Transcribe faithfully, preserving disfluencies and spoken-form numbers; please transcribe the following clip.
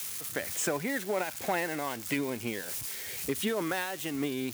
Perfect. So here's what I'm planning on doing here. If you imagine me